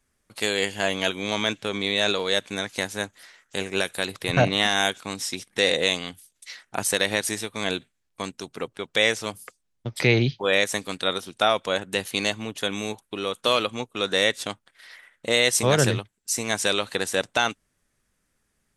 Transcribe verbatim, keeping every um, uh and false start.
que en algún momento de mi vida lo voy a tener que hacer. El, la calistenia consiste en hacer ejercicio con el, con tu propio peso. Ok, Puedes encontrar resultados, pues defines mucho el músculo, todos los músculos de hecho, eh, sin órale. hacerlos, sin hacerlos crecer tanto.